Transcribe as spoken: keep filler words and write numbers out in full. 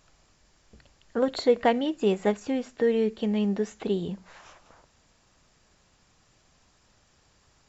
лучшие комедии за всю историю киноиндустрии